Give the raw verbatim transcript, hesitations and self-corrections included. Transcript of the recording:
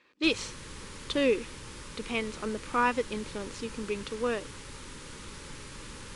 This, too, depends on the private influence you can bring to work.